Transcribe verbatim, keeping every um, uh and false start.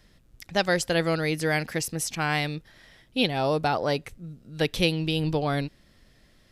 that verse that everyone reads around Christmas time, you know, about like the king being born.